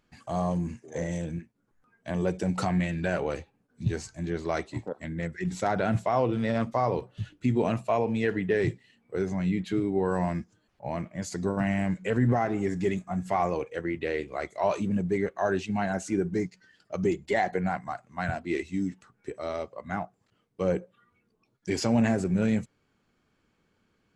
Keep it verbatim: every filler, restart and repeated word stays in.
um, and and let them come in that way, and just and just like you. Okay. And if they decide to unfollow, then they unfollow. People unfollow me every day, whether it's on YouTube or on on Instagram. Everybody is getting unfollowed every day. Like all, even the bigger artists, you might not see the big a big gap, and that might might not be a huge uh, amount, but if someone has a million